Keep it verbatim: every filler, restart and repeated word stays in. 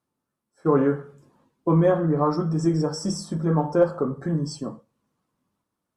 Furieux, Homer lui rajoute des exercices supplémentaires comme punition.